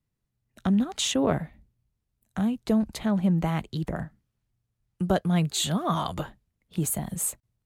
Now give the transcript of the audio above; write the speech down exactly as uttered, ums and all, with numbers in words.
I'm not sure. I don't tell him that either. But my job, he says.